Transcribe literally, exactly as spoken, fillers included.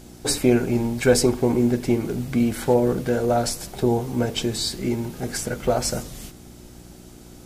Atmosphere in dressing room in the team before the last two matches in Ekstraklasa.